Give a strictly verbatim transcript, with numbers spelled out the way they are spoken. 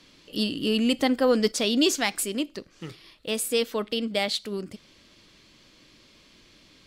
ಇಲ್ಲಿ ತನಕ ಒಂದು ಚೈನೀಸ್ ವ್ಯಾಕ್ಸಿನ್ ಇತ್ತು, S A fourteen dash to ಅಂತ.